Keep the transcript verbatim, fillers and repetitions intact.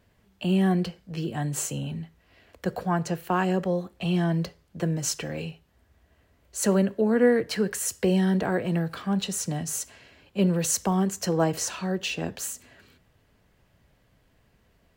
and the unseen, the quantifiable and the mystery. So in order to expand our inner consciousness in response to life's hardships,